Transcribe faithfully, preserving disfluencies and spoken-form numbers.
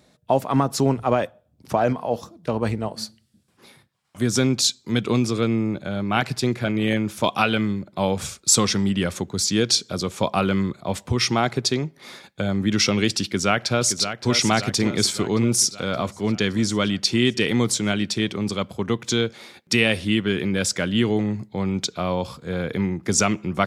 auf Amazon, aber vor allem auch darüber hinaus? Wir sind mit unseren äh, Marketingkanälen vor allem auf Social Media fokussiert, also vor allem auf Push-Marketing. Ähm, wie du schon richtig gesagt hast, Push-Marketing ist für uns äh, aufgrund der Visualität, der Emotionalität unserer Produkte der Hebel in der Skalierung und auch äh, im gesamten Wachstum